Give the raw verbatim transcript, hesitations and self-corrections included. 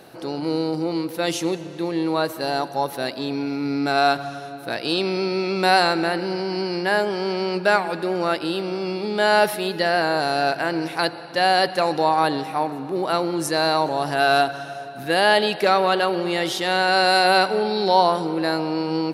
فَأَخَذْتُمُوهُمْ فَشُدُّوا الْوَثَاقَ فَإِمَّا فَإِمَّا مَنًّا بَعْدُ وَإِمَّا فِدَاءً حَتَّى تَضَعَ الْحَرْبُ أَوْزَارَهَا ذَلِكَ وَلَوْ يَشَاءُ اللَّهُ لَنْ